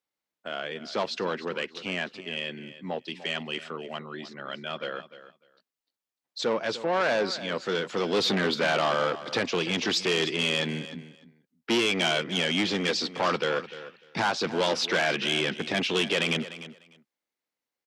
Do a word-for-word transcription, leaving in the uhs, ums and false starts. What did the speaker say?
uh, in self-storage where they can't in multifamily for one reason or another. So as far as, you know, for the, for the listeners that are potentially interested in being, a, you know, using this as part of their passive wealth strategy and potentially getting in